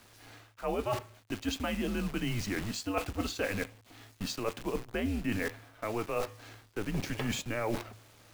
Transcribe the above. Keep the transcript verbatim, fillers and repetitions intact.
However, they've just made it a little bit easier. You still have to put a set in it. You still have to put a bend in it. However, they've introduced now